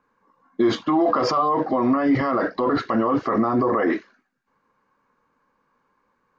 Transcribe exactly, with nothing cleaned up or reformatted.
Estuvo casado con una hija del actor español Fernando Rey.